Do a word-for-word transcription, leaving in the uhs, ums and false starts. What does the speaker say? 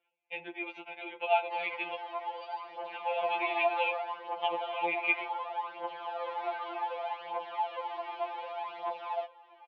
എന്റെ ദിവസത്തിന്റെ ഒരു ഭാഗമായിരിക്കുന്നു.